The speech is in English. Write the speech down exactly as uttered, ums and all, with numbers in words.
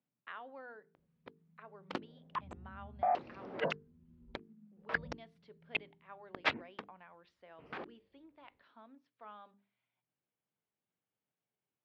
our our meek and mildness, our willingness to put an hourly rate on ourselves. We think that comes from